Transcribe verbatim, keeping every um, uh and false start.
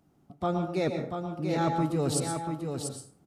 panggep, panggep, niya po Diyos, niya po Diyos.